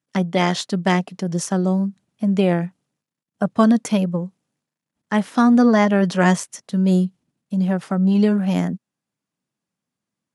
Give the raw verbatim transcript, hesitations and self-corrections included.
I dashed back into the salon, and there, upon a table, I found a letter addressed to me in her familiar hand.